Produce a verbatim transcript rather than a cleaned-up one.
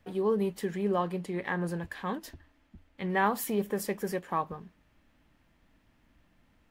you will need to re-log into your Amazon account and now see if this fixes your problem.